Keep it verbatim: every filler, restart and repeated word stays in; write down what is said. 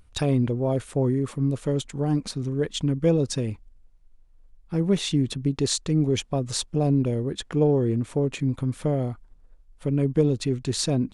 obtained a wife for you from the first ranks of the rich nobility. I wish you to be distinguished by the splendour which glory and fortune confer, for nobility of descent